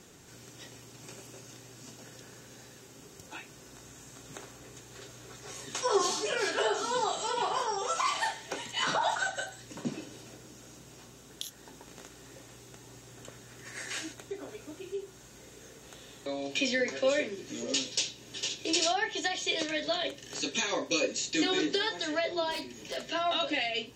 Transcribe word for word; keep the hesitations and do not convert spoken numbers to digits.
Because you're recording. Anymore? Because I see the red light. It's the power button, stupid. No, it's not the red light. The power button. Okay.